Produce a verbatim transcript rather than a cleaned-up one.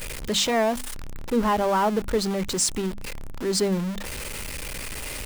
The sheriff, who had allowed the prisoner to speak, resumed.